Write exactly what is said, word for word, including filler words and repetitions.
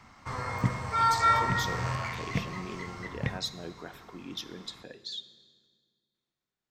Console application, meaning that it has no graphical user interface.